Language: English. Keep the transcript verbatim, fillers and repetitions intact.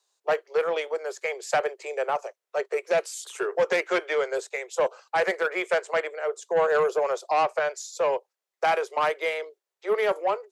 like literally win this game seventeen to nothing. Like they, that's true. What they could do in this game. So I think their defense might even outscore Arizona's offense. So that is my game. Do you only have one